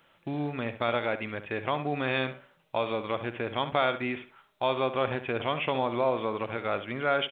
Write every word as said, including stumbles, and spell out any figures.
او محور قدیم تهران بومهن، آزادراه تهران پردیس، آزادراه تهران شمال و آزادراه قزوین رشت